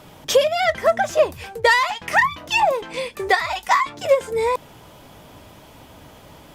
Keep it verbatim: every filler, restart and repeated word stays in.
綺麗かかし大歓喜大歓喜ですね。